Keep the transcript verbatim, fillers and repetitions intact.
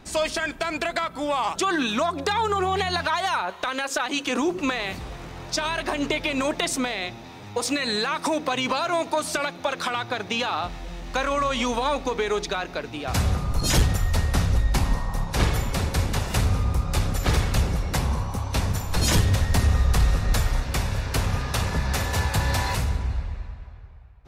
शोषण तंत्र का कुआं। जो लॉकडाउन उन्होंने लगाया तानाशाही के रूप में, चार घंटे के नोटिस में उसने लाखों परिवारों को सड़क पर खड़ा कर दिया, करोड़ों युवाओं को बेरोजगार कर दिया।